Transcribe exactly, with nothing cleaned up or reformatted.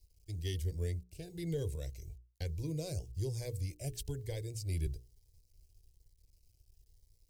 Engagement ring can be nerve-wracking. At Blue Nile, you'll have the expert guidance needed.